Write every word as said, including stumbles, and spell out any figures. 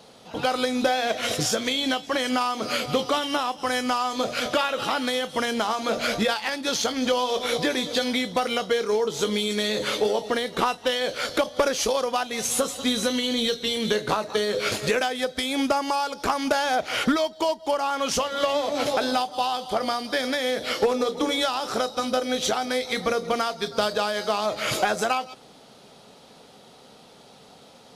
कर लेंदा है, जमीन अपने नाम, दुकाना अपने नाम, कारखाने अपने नाम, या इंज समझो जिहड़ी चंगी बरलबे रोड जमीन है वो अपने खाते, कप्पर शोर वाली सस्ती जमीन यतीम दे खाते, जेड़ा यतीम दा माल खांदा है। लोगों कुरान सुन लो, अल्लाह पाक फरमांदे ने उन्हें दुनिया आखरत अंदर निशाने इबरत बना दिता जाएगा। ऐ जरा